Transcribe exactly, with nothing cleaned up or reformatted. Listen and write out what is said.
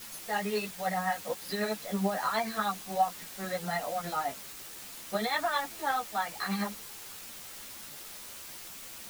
studied, what I have observed, and what I have walked through in my own life. Whenever I felt like I have